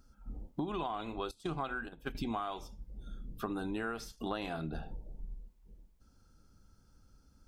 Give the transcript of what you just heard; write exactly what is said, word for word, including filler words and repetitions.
Oolong was two hundred fifty miles from the nearest land.